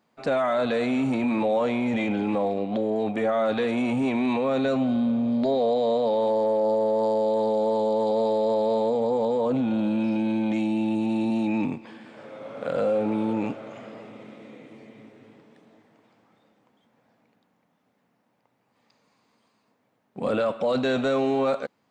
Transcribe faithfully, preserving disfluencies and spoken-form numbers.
عليهم غير المغضوب عليهم ولا الضالين آمين. ولقد بوأنا